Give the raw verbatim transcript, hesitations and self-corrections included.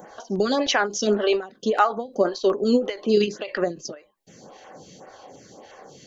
bonan ŝancon rimarki alvokon sur unu de tiuj frekvencoj.